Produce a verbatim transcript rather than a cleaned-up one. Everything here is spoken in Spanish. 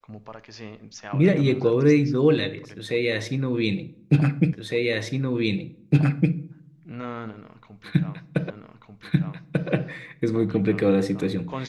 como para que se, se Mira, abran y los Ecuador hay artistas por dólares, o el sea, y así no viene. O sea, y así no viene. No, no, no, complicado. No, no, complicado. Es muy complicado, complicada la complicado. situación.